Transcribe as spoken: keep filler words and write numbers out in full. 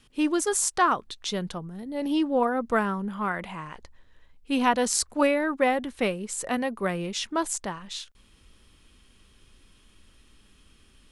He was a stout gentleman, and he wore a brown hard hat. He had a square red face and a grayish mustache.